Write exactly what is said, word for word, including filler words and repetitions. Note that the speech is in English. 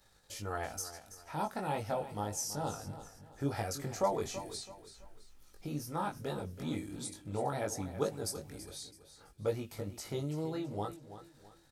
Questioner asks, how can I help my son who has control issues? He's not been abused, nor has he witnessed abuse, but he continually want,